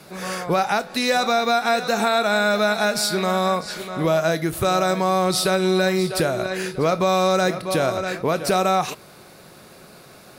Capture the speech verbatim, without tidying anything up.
وأطيب وأدهر وأسنى وأكثر ما صليت وباركت وترحمت